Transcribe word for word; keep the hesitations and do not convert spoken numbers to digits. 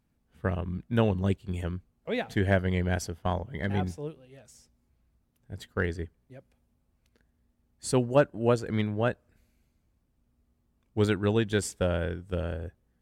from no one liking him oh, yeah. to having a massive following. I mean, absolutely, yes. That's crazy. Yep. So what was, I mean, what, was it really just the, the